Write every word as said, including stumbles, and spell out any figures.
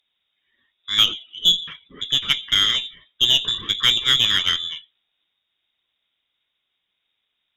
Là, le contracteur, pendant qu'on se connerait dans les rêves.